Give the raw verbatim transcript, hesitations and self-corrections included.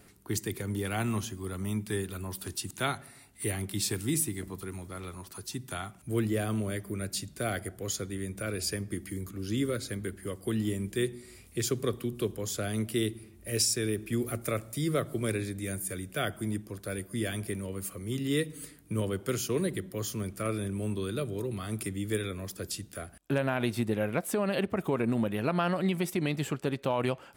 Queste cambieranno sicuramente la nostra città e anche i servizi che potremo dare alla nostra città. Vogliamo ecco, una città che possa diventare sempre più inclusiva, sempre più accogliente e soprattutto possa anche essere più attrattiva come residenzialità, quindi portare qui anche nuove famiglie, nuove persone che possono entrare nel mondo del lavoro ma anche vivere la nostra città. L'analisi della relazione ripercorre numeri alla mano gli investimenti sul territorio